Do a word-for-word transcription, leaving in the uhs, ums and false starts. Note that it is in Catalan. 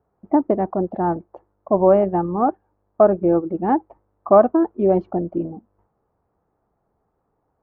Per a contralt, oboè d'amor, orgue obligat, corda i baix continu.